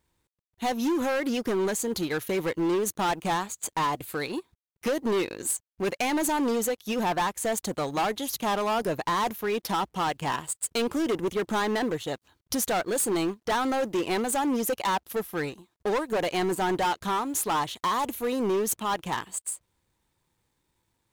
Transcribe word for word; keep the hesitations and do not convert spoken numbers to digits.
Have you heard you can listen to your favorite news podcasts ad-free? Good news! With Amazon Music, you have access to the largest catalog of ad-free top podcasts, included with your Prime membership. To start listening, download the Amazon Music app for free, or go to amazon dot com slash ad-free news podcasts.